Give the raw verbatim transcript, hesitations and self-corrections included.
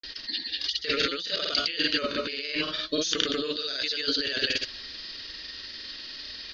Se produce a partir de lo que queremos un subproducto gaseoso de la red.